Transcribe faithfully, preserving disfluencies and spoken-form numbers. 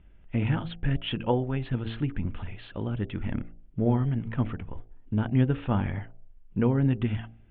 A house pet should always have a sleeping place allotted to him, warm and comfortable, not near the fire, nor in the damp.